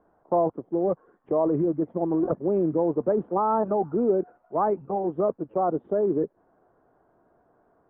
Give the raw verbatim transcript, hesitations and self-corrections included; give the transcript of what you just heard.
across the floor. Charlie Hill gets on the left wing, goes the baseline, no good. Wright goes up to try to save it.